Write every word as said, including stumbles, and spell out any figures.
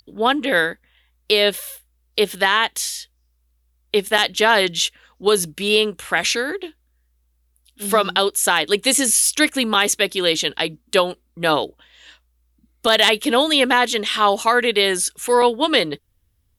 wonder if if that if that judge was being pressured mm-hmm. from outside. Like, this is strictly my speculation. I don't know. But I can only imagine how hard it is for a woman